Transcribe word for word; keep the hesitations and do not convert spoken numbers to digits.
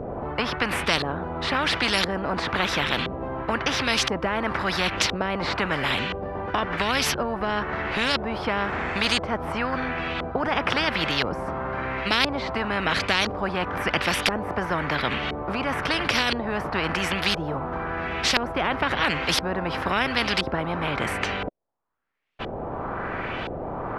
Ich bin Stella, Schauspielerin und Sprecherin. Und ich möchte deinem Projekt meine Stimme leihen. Ob Voice-Over, Hörbücher, Meditationen oder Erklärvideos. Meine Stimme macht dein Projekt zu etwas ganz Besonderem. Wie das klingen kann, hörst du in diesem Video. Schau es dir einfach an. Ich würde mich freuen, wenn du dich bei mir meldest.